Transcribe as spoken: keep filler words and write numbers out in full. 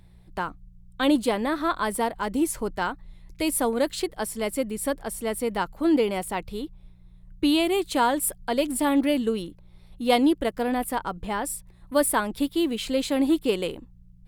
आणि ज्यांना हा आजार आधीच होता ते संरक्षित असल्याचे दिसत असल्याचे दाखवून देण्यासाठी पिएरे चार्ल्स अलेक्झांड्रे लुई यांनी प्रकरणाचा अभ्यास व सांख्यिकी विश्लेषणही केले.